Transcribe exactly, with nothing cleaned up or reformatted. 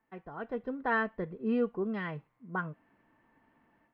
bày tỏ cho chúng ta tình yêu của Ngài bằng